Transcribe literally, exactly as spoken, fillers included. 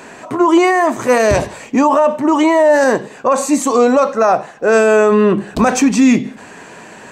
Plus rien, frère. Il n'y aura plus rien. Oh, si, euh, l'autre là, euh, Matuidi.